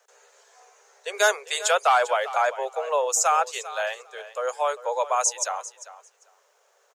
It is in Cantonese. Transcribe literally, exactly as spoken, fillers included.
點解唔見咗大圍大埔公路沙田嶺段對開嗰個巴士站？